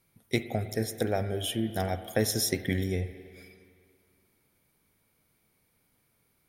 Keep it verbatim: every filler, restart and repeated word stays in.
Et conteste la mesure dans la presse séculière.